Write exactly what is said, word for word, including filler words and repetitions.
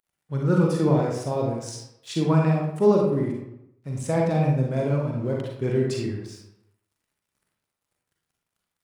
When little Two Eyes saw this, she went out full of grief, and sat down in the meadow and wept bitter tears.